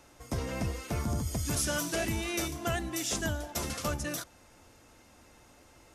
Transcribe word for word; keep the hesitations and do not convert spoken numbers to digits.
دوستم داری من بیشتر خاطر